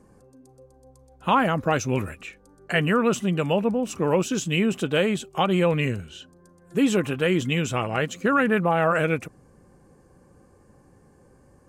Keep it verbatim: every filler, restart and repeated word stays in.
Hi, I'm Price Woolridge, and you're listening to Multiple Sclerosis News Today's Audio News. These are today's news highlights curated by our editor.